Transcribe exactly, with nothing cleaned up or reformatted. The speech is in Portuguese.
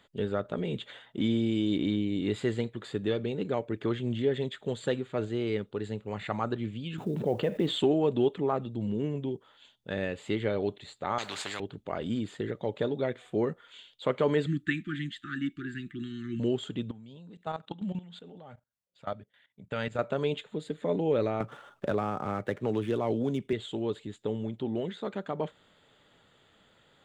Exatamente. E, e esse exemplo que você deu é bem legal, porque hoje em dia a gente consegue fazer, por exemplo, uma chamada de vídeo com qualquer pessoa do outro lado do mundo, é, seja outro estado, seja outro país, seja qualquer lugar que for. Só que ao mesmo tempo a gente tá ali, por exemplo, num almoço de domingo e tá todo mundo no celular, sabe? Então é exatamente o que você falou. Ela, ela, a tecnologia ela une pessoas que estão muito longe, só que acaba